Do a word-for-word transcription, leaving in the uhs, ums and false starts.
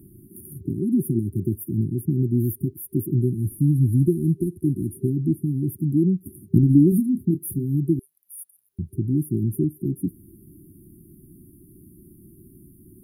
Die Audioverlag hat jetzt eine Aufnahme dieses Textes in den Archiven wiederentdeckt und als Hörbuch herausgegeben. Eine Lesung mit zwei Tobias Wenzel stellt sich